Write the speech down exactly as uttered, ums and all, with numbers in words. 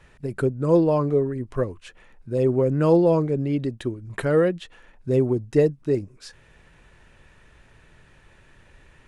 They could no longer reproach. They were no longer needed to encourage. They were dead things.